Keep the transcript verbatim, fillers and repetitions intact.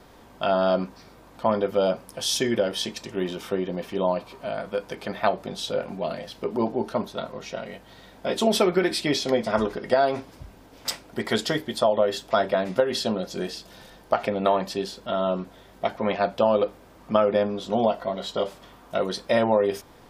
um, kind of a, a pseudo six degrees of freedom, if you like, uh, that, that can help in certain ways. But we'll, we'll come to that, we'll show you. Uh, it's also a good excuse for me to have a look at the game, because truth be told, I used to play a game very similar to this back in the nineties, um, back when we had dial-up modems and all that kind of stuff. Uh, it was Air Warrior